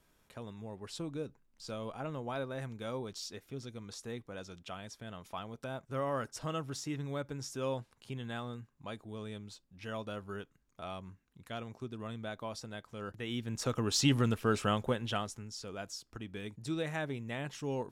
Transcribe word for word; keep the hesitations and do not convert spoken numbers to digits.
Kellen Moore were so good. So I don't know why they let him go. It's, it feels like a mistake, but as a Giants fan, I'm fine with that. There are a ton of receiving weapons still. Keenan Allen, Mike Williams, Gerald Everett. Um, you got to include the running back, Austin Eckler. They even took a receiver in the first round, Quentin Johnston, so that's pretty big. Do they have a natural